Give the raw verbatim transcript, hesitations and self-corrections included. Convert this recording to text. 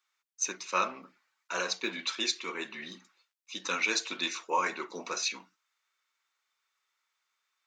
Cette femme, à l'aspect du triste réduit, fit un geste d'effroi et de compassion.